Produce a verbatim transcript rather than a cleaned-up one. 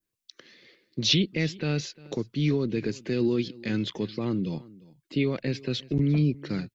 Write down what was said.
Ĝi estas kopio de kasteloj en Skotlando, tio estas unika.